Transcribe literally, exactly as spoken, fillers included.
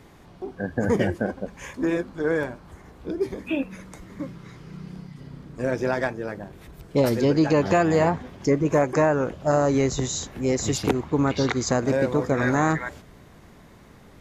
Gitu ya. Ya silakan silakan. Ya, ambil jadi berkata. gagal ya. Jadi gagal uh, Yesus Yesus dihukum atau disalib itu karena